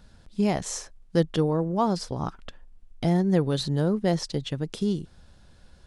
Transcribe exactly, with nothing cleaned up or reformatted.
Yes, the door was locked, and there was no vestige of a key.